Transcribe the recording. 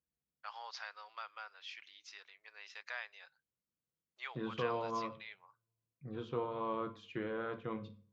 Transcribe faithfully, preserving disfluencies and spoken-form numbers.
然后才能慢慢的去理解里面的一些概念。你有过这样的经历吗？你是说学这种